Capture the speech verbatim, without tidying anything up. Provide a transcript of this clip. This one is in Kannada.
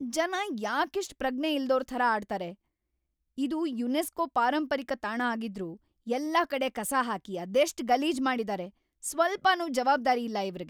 ಜನ ಯಾಕಿಷ್ಟ್ ಪ್ರಜ್ಞೆ ಇಲ್ದೋರ್ ಥರ ಆಡ್ತಾರೆ? ಇದು ಯುನೆಸ್ಕೋ ಪಾರಂಪರಿಕ ತಾಣ ಆಗಿದ್ರೂ ಎಲ್ಲ ಕಡೆ ಕಸ ಹಾಕಿ ಅದೆಷ್ಟ್ ಗಲೀಜ್ ಮಾಡಿದಾರೆ, ಸ್ವಲ್ಪನೂ ಜವಾಬ್ದಾರಿ ಇಲ್ಲ ಇವ್ರಿಗೆ.